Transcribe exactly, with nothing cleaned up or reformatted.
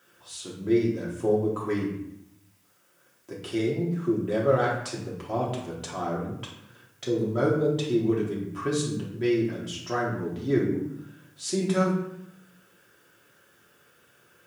Sunmi, their former queen. The king, who never acted the part of a tyrant till the moment he would have imprisoned me and strangled you, seemed to